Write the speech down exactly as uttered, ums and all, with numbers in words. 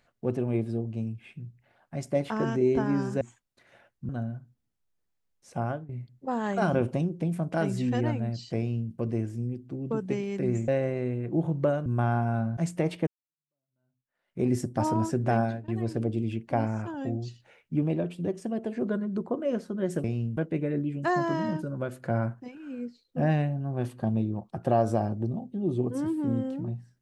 Outra Waves ou Genshin. A estética Ah, deles tá. é, né, sabe? Vai. Claro, tem, tem Bem fantasia, né? diferente. Tem poderzinho e tudo, tem que ter. Poderes. É urbano, mas a estética, ele se passa na Ó, bem cidade, você vai diferente. dirigir carro. Interessante. E o melhor de tudo é que você vai estar jogando ele do começo, né? Você vai pegar ele ali junto com todo mundo, É, você não vai ficar, tem isso. é, não vai ficar meio atrasado. Não que nos outros você fique, Uhum. mas.